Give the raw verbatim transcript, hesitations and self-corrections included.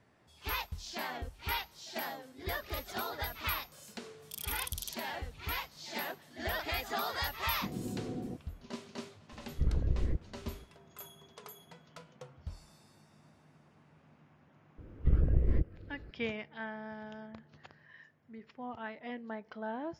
Pet show, pet show, look at all the pets. Pet show, pet show, look at all the pets. Okay, uh, before I end my class,